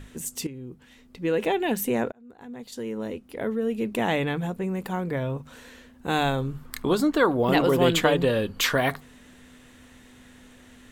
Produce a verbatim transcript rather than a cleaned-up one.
to to be like, oh no, see, I'm I'm actually like a really good guy and I'm helping the Congo. Um, Wasn't there one where they one tried thing. to track